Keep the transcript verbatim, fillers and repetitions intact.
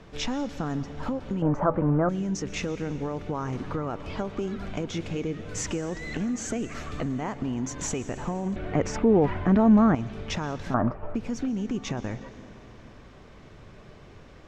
Child Fund HOPE means helping millions of children worldwide grow up healthy, educated, skilled, and safe. And that means safe at home, at school, and online. Child Fund, because we need each other.